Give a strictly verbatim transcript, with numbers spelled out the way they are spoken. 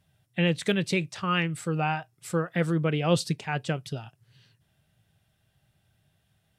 And it's going to take time for that, for everybody else to catch up to that.